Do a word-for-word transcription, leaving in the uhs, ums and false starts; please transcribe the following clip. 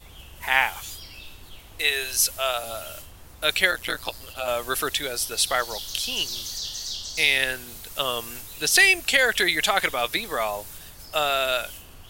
half is uh, a character called, uh, referred to as the Spiral King, and um, the same character you're talking about, Vibral, uh,